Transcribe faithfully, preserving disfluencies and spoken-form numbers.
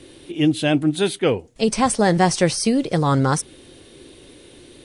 In San Francisco, a Tesla investor sued Elon Musk